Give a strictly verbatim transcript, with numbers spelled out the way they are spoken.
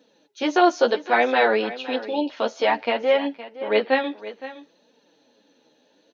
It is also the primary treatment for circadian rhythm